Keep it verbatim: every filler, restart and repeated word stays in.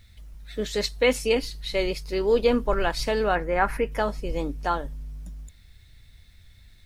Sus especies se distribuyen por las selvas de África occidental.